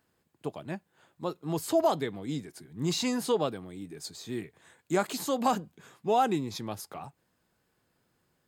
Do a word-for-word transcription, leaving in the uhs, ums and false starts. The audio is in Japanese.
とかね。ま、もう蕎麦でもいいですよ。ニシン蕎麦でもいいですし、焼き蕎麦もありにしますか？